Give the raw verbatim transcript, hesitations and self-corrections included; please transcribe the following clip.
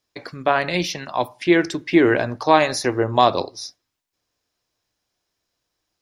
A combination of peer-to-peer and client-server models.